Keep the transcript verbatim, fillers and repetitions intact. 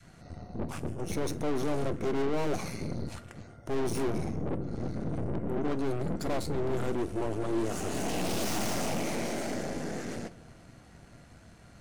Вот сейчас ползем на перевал, ползу, вроде красный не горит, можно ехать.